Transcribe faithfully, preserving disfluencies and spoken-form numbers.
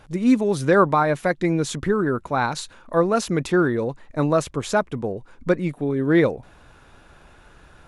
The evils thereby affecting the superior class are less material and less perceptible, but equally real.